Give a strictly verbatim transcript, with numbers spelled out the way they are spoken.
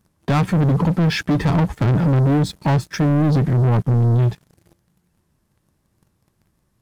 Dafür wurde die Gruppe später auch für einen Amadeus Austrian Music Award nominiert.